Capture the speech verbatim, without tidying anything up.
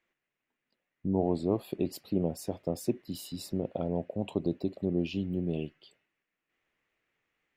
Morozov exprime un certain scepticisme à l'encontre des technologies numériques.